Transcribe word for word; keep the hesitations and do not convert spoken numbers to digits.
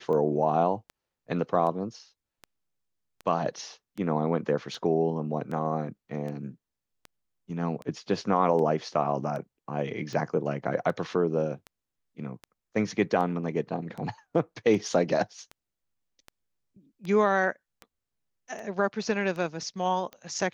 for a while in the province, but, you know, I went there for school and whatnot, and, you know, it's just not a lifestyle that I exactly like. I, I prefer the, you know, things get done when they get done kind of pace, I guess. You are a representative of a small sector